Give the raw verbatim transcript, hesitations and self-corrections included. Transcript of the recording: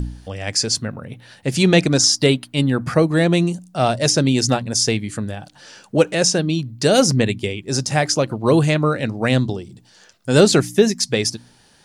access memory. If you make a mistake in your programming, uh, S M E is not going to save you from that. What S M E does mitigate is attacks like Rowhammer and Rambleed. Now, those are physics-based